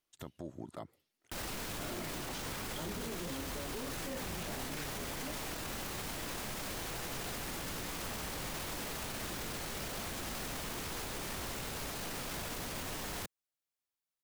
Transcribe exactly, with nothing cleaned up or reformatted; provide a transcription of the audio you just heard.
puhuta.